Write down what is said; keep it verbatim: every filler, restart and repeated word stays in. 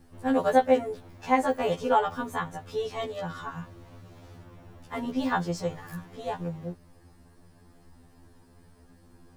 แล้วหนูก็จะเป็นแค่สเตจที่เรารับคำสั่งจากพี่แค่นี้เหรอคะอันนี้พี่ถามเฉยๆนะพี่อยากรู้